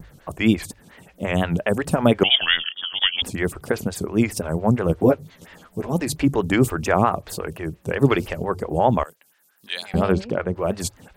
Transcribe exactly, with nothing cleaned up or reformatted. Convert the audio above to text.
out the east. And every time I go once a year for Christmas at least, and I wonder, like, what what do all these people do for jobs? Like, everybody can't work at Walmart. Yeah. You know, there's, I think, well, I just